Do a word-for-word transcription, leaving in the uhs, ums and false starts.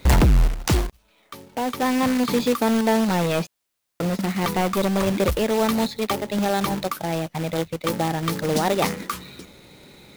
Pasangan musisi kondang Mayes, pengusaha tajir melintir Irwan Musri tak ketinggalan untuk merayakan Idul Fitri bareng keluarga.